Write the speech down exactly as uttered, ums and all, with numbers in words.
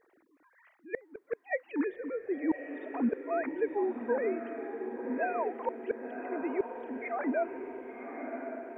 The protectionism of the U S undermines liberal trade. Now, complex with the U S and China.